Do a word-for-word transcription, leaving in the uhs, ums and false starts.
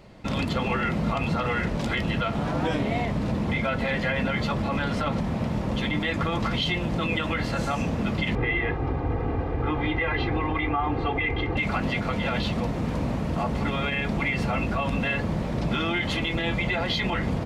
은총을 감사를 드립니다. 네. 우리가 대자연을 접하면서 주님의 그 크신 능력을 새삼 느낄 때에 그 위대하심을 우리 마음속에 깊이 간직하게 하시고 앞으로의 우리 삶 가운데 늘 주님의 위대하심을